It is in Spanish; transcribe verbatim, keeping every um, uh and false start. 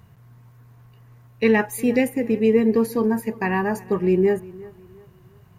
El ábside se divide en dos zonas separadas por líneas de arco.